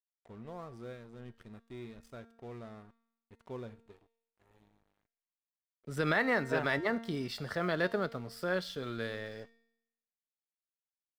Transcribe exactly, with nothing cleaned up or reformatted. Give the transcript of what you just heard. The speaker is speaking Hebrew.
קולנוע, זה, זה מבחינתי עשה את כל, ה, את כל ההבדל. זה מעניין, זה מעניין כי שניכם העליתם את הנושא של